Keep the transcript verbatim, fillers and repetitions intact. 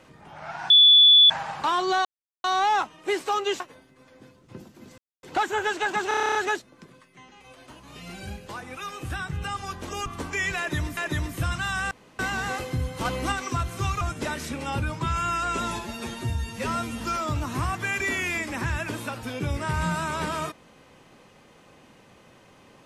Allah! Piston düş! Kaç kaç kaç kaç kaç kaç kaç! Ayrılsak da mutlu dilerim derim sana. Katlanmak zor yaşlarıma. Yazdığın haberin her satırına.